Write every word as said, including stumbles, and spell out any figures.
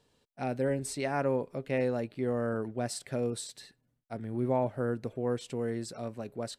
Uh, they're in Seattle. Okay, like your West Coast. I mean, we've all heard the horror stories of like West